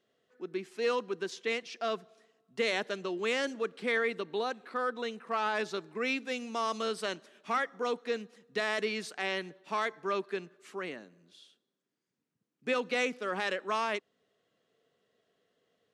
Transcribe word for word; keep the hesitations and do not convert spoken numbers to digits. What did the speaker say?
would be filled with the stench of death, and the wind would carry the blood-curdling cries of grieving mamas and heartbroken daddies and heartbroken friends. Bill Gaither had it right.